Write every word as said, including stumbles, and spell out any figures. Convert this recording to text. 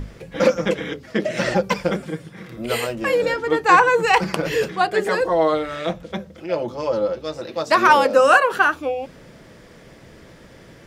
Nog een keer. Maar jullie hebben het al gezegd. Wat is ik het? Ik heb gewoon... Uh... Ik heb ook gehoord. Ik was er, ik was dan gaan we door, we gaan gewoon...